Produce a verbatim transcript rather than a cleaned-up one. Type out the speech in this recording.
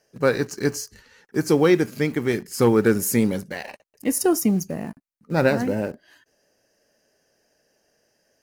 but it's it's it's a way to think of it so it doesn't seem as bad. It still seems bad. Not as right? bad.